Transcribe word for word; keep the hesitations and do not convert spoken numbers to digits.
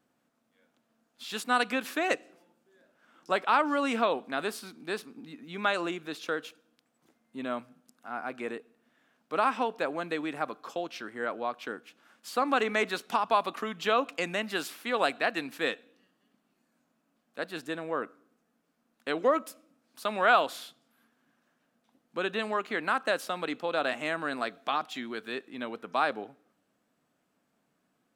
It's just not a good fit. Like, I really hope, now this is, this, you might leave this church, you know, I, I get it. But I hope that one day we'd have a culture here at Walk Church. Somebody may just pop off a crude joke and then just feel like that didn't fit. That just didn't work. It worked somewhere else, but it didn't work here. Not that somebody pulled out a hammer and like bopped you with it, you know, with the Bible.